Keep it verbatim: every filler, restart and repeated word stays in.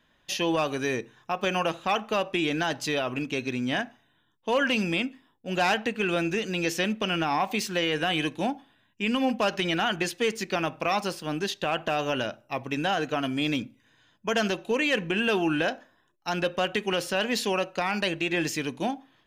Show ஆகுது. அப்போ என்னோடய ஹார்ட் காப்பி என்னாச்சு அப்படின்னு கேட்குறீங்க. ஹோல்டிங் மீன் உங்கள் ஆர்டிக்கிள் வந்து நீங்கள் சென்ட் பண்ணின ஆஃபீஸ்லேயே தான் இருக்கும். இன்னமும் பார்த்தீங்கன்னா டிஸ்பேச்சுக்கான ப்ராசஸ் வந்து ஸ்டார்ட் ஆகலை அப்படின்னு தான் அதுக்கான மீனிங். பட் அந்த கொரியர் பில்லில் உள்ள அந்த பர்டிகுலர் சர்வீஸோட கான்டாக்ட் டீட்டெயில்ஸ் இருக்கும்.